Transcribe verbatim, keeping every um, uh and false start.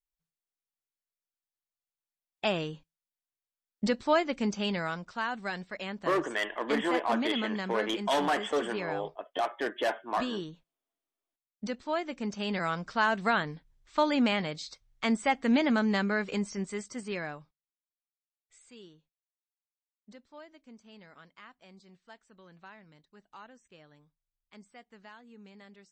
A. Deploy the container on Cloud Run for Anthos. Bergman originally auditioned for the All My Children role of Doctor Jeff Martin. B. Deploy the container on Cloud Run, fully managed, and set the minimum number of instances to zero. C. Deploy the container on App Engine Flexible Environment with auto-scaling, and set the value min underscore